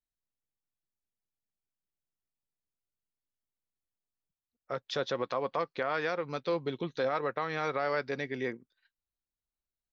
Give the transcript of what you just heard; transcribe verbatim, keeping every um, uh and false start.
अच्छा अच्छा, बताओ बताओ क्या यार, मैं तो बिल्कुल तैयार बैठा हूँ यहाँ राय वाय देने के लिए।